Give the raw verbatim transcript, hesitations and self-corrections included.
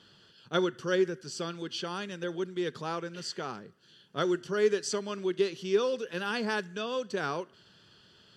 I would pray that the sun would shine and there wouldn't be a cloud in the sky. I would pray that someone would get healed, and I had no doubt